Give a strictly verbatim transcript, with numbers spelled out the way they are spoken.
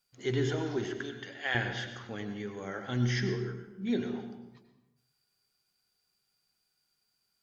It is always good to ask when you are unsure, you know.